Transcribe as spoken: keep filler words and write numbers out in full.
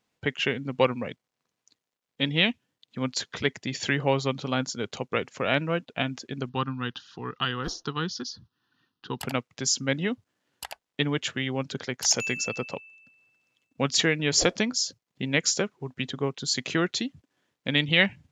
picture in the bottom right. In here, you want to click the three horizontal lines in the top right for Android and in the bottom right for iOS devices to open up this menu, in which we want to click Settings at the top. Once you're in your settings, the next step would be to go to Security, and in here